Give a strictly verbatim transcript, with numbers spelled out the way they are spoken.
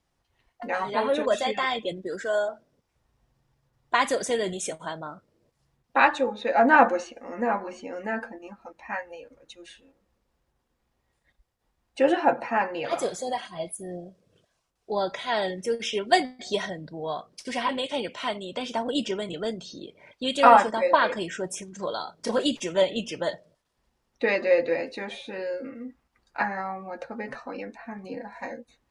然后然后如果再大一点的，比如说八九岁的，你喜欢吗？八九岁啊，那不行，那不行，那肯定很叛逆了，就是就是很叛逆了。八九岁的孩子，我看就是问题很多，就是还没开始叛逆，但是他会一直问你问题，因为这个时候他话可以说清楚了，就会一直问，一直问。对对对，就是，哎呀，我特别讨厌叛逆的孩子。